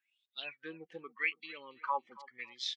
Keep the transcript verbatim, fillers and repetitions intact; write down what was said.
I've been with him a great deal on conference committees.